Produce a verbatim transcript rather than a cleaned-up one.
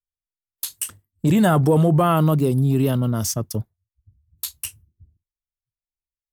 iri na abụọ mụbaa anọ ga-enye iri anọ na asatọ.